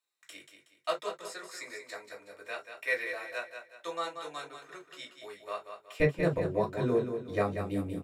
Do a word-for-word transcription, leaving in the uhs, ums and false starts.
ꯑꯇꯣꯞꯄ ꯁꯔꯨꯛꯁꯤꯡꯒ ꯆꯥꯡꯗꯝꯅꯕꯗ ꯀꯦꯔꯂꯥꯗ ꯇꯣꯉꯥꯟ ꯇꯣꯉꯥꯟꯕ ꯐꯨꯔꯨꯞꯀꯤ ꯑꯣꯏꯕ ꯈꯦꯠꯅꯕ ꯋꯥꯈꯜꯂꯣꯟ ꯌꯥꯝꯅ ꯅꯦꯝꯃꯤ꯫